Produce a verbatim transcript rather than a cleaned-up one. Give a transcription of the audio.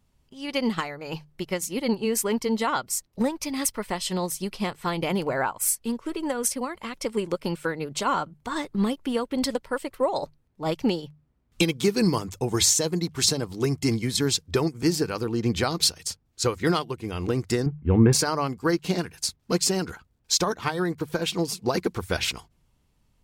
You didn't hire me because you didn't use LinkedIn Jobs. LinkedIn has professionals you can't find anywhere else, including those who aren't actively looking for a new job, but might be open to the perfect role, like me. In a given month, over seventy percent of LinkedIn users don't visit other leading job sites. So if you're not looking on LinkedIn, you'll miss out on great candidates like Sandra. Start hiring professionals like a professional.